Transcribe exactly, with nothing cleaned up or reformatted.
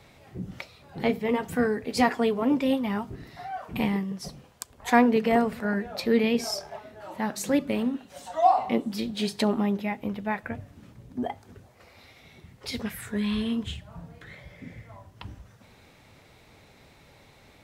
I've been up for exactly one day now, and trying to go for two days without sleeping. And just don't mind that in the background. Just my friends.